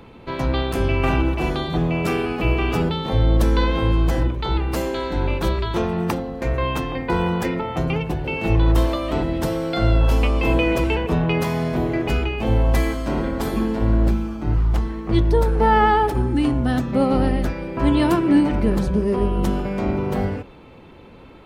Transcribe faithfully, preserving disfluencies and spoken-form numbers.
It don't bother me, my boy, when your mood goes blue.